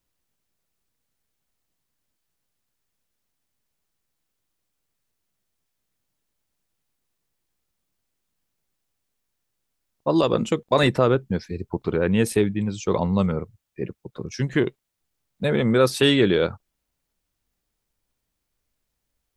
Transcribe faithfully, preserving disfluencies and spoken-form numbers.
Vallahi ben çok bana hitap etmiyor Harry Potter ya. Niye sevdiğinizi çok anlamıyorum Harry Potter'ı. Çünkü ne bileyim biraz şey geliyor.